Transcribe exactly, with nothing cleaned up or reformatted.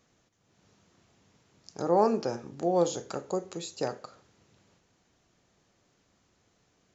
рондо боже какой пустяк